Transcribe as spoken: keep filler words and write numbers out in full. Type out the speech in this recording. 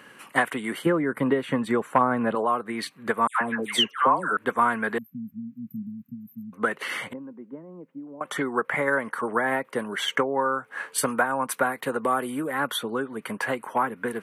After you heal your conditions, you'll find that a lot of these divine divine medicine. But in the beginning, if you want to repair and correct and restore some balance back to the body, you absolutely can take quite a bit of